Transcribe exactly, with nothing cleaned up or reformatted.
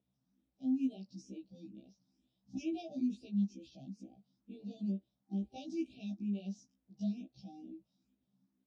and we like to say greatness. Find out what your signature strengths are. You can go to authentic happiness dot com